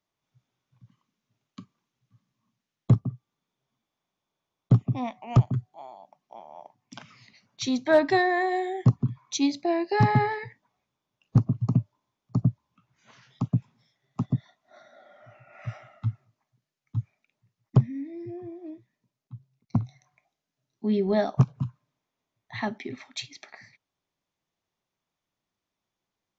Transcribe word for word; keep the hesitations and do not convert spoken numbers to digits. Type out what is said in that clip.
Cheeseburger, cheeseburger. Mm-hmm. We will have beautiful cheeseburger.